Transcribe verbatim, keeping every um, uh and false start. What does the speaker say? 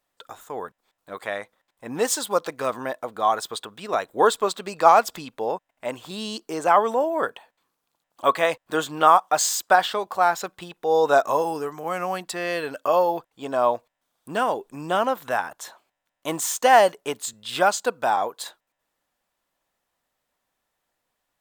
authority, okay? And this is what the government of God is supposed to be like. We're supposed to be God's people, and He is our Lord. Okay? There's not a special class of people that, oh, they're more anointed, and oh, you know. No, none of that. Instead, it's just about